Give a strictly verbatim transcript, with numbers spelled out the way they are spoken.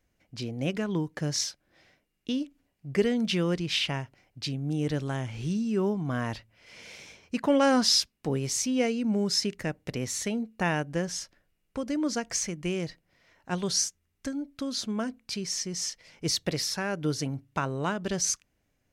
de Nega Lucas, e Grande Orixá, de Mirla Riomar. E com as poesia e música apresentadas, podemos acceder a los tantos matices expressados em palavras